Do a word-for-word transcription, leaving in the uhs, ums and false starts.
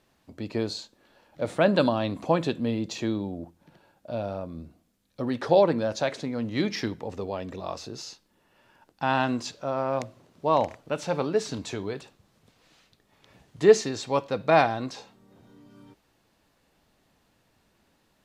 because a friend of mine pointed me to um, a recording that's actually on YouTube of the wine glasses. And, uh, well, let's have a listen to it. This is what the band